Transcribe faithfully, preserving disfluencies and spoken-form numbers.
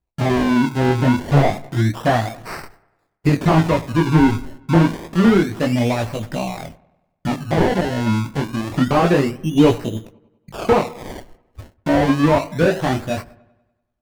and they've been taught in class. He comes up to be most in the life of God. Sebagai Yesus Christ, and what their concept